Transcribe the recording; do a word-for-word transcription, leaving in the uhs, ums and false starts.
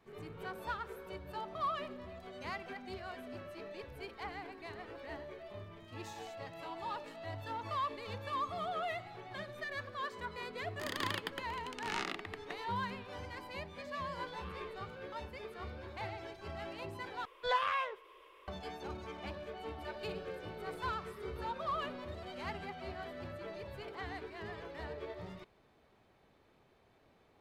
Cica szász, cica haj, kergeti az icipici egerre. Kis teca, macs teca, kapica haj, nem szeret más, csak egyedül engemet. Jaj, de szép kis állat a cica, a cica, egy ide még szebb a cica, egy cica, két cica, száz cica haj, kergeti az icipici egerre.